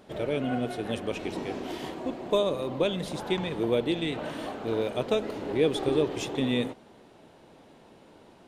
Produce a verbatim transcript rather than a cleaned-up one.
Вторая номинация, значит, башкирская. Вот по бальной системе выводили, а так, я бы сказал, впечатление